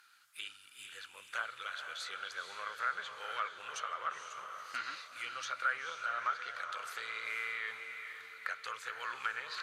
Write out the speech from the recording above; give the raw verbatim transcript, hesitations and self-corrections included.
y, y desmontar las versiones de algunos refranes o algunos alabarlos, ¿no? Uh-huh. Y hoy nos ha traído nada más que catorce, catorce volúmenes